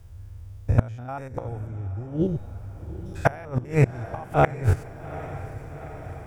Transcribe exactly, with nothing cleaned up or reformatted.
En als je nadenkt over je doel, zijn er dingen die je afleeft.